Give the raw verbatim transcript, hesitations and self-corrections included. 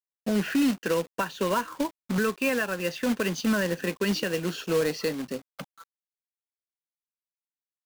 Un filtro paso bajo bloquea la radiación por encima de la frecuencia de luz fluorescente.